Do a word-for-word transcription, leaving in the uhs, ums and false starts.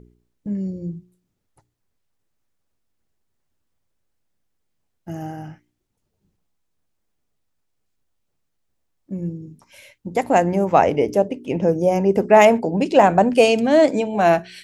Ừ. À, ừ. Chắc là như vậy để cho tiết kiệm thời gian đi. Thực ra em cũng biết làm bánh kem á, nhưng mà